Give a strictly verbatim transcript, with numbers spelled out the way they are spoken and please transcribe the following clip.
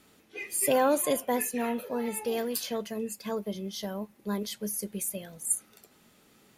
Sales is best known for his daily children's television show, Lunch with Soupy Sales.